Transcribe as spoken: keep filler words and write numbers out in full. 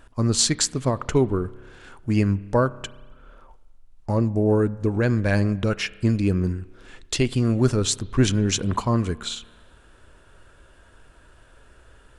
On the sixth of October, we embarked on board the Rembang Dutch Indiaman, taking with us the prisoners and convicts.